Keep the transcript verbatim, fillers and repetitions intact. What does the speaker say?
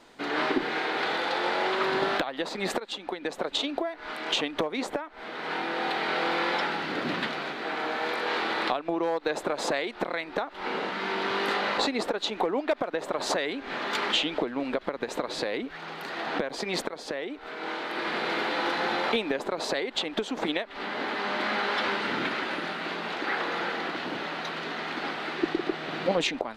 Taglia a sinistra cinque, in destra cinque, cento a vista. Al muro destra sei, trenta. Sinistra cinque lunga per destra sei, cinque lunga per destra sei, per sinistra sei, in destra sei, cento su fine. uno cinquanta.